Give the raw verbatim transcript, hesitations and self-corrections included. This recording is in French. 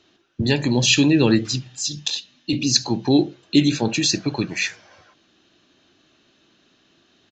Bien que mentionné dans les diptyques épiscopaux, Elifantus est peu connu.